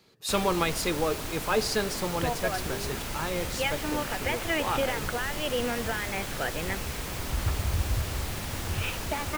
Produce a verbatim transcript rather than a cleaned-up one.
Someone might say, well, if I send someone a text message, I expect ja sam Luka Petrović, sviram klavir, imam dvanaest godina. Tata,